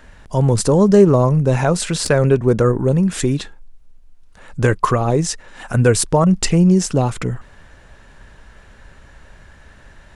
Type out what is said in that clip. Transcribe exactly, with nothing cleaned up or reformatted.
Almost all day long the house resounded with their running feet, their cries, and their spontaneous laughter.